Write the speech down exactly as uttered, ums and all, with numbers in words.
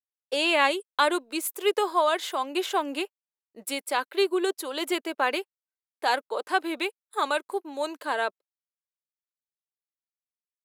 AI আরও বিস্তৃত হওয়ার সঙ্গে সঙ্গে যে চাকরিগুলো চলে যেতে পারে তার কথা ভেবে আমার খুব মন খারাপ।